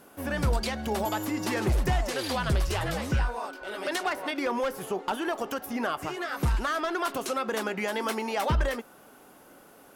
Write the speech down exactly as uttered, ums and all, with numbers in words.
Three me will get to Hoba T G M. Stage in the one of my Many West Media Mosi so, Azule Koto Tina. Now, Manuma Tosona Bremedianima Minia, Wabrem.